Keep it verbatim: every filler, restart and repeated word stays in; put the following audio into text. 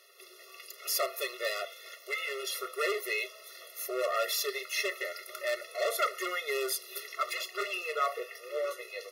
something that we use for gravy for our city chicken. And all I'm doing is I'm just bringing it up and warming it a